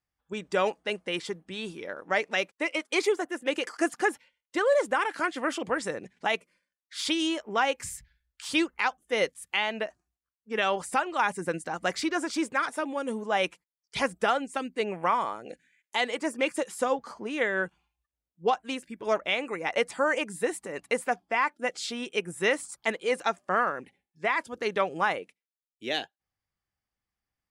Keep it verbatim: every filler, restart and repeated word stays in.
we don't think they should be here, right? Like, th- it, issues like this make it, because because Dylan is not a controversial person. Like, she likes cute outfits and, you know, sunglasses and stuff. Like, she doesn't, she's not someone who, like, has done something wrong. And it just makes it so clear what these people are angry at. It's her existence. It's the fact that she exists and is affirmed. That's what they don't like. Yeah.